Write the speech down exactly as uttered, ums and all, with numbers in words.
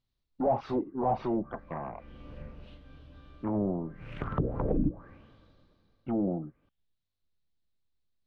和紙、和紙とか、うん、うん。